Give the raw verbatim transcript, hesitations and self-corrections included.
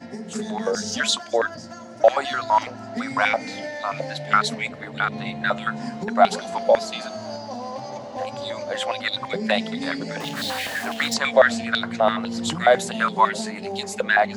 for your support all year long. We wrapped, uh, this past week, we wrapped another Nebraska football season. Thank you. I just want to give a quick thank you to everybody that reads Hill Varsity dot com and subscribes to Hill Varsity and gets the magazine.